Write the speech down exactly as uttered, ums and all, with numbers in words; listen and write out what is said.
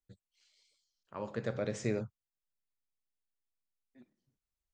¿A vos qué te ha parecido?